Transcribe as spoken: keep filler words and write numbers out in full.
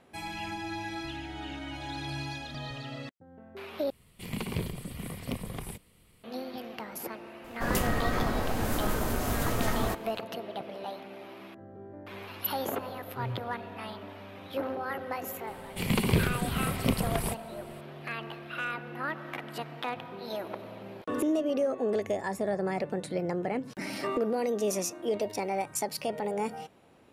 நீ என் தாசன், நான் உன்னை நேசிக்கின்றேன், நான் உன்னை வெறுத்து விடவில்லை. Isaiah forty-one nine. You are my servant, I have chosen you and have not rejected you. இந்த வீடியோ உங்களுக்கு ஆசீர்வாதமாக இருக்கும்னு சொல்லி நம்புகிறேன். குட் மார்னிங் ஜீசஸ் யூடியூப் சேனலை சப்ஸ்கிரைப் பண்ணுங்கள்.